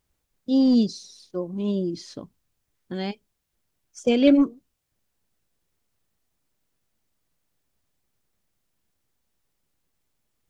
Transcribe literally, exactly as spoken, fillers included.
Isso, isso, né? Se ele,